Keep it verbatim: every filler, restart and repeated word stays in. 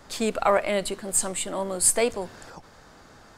keep our energy consumption almost stable.